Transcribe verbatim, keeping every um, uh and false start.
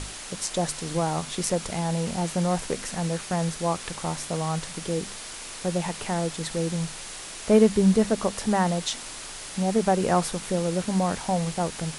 "It's just as well," she said to Annie, as the Northwicks and their friends walked across the lawn to the gate, where they had carriages waiting. "They'd have been difficult to manage, and everybody else will feel a little more at home without them."